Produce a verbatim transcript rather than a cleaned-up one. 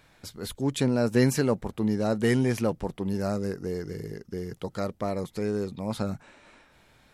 escúchenlas, dense la oportunidad, denles la oportunidad de, de, de, de tocar para ustedes, ¿no? O sea,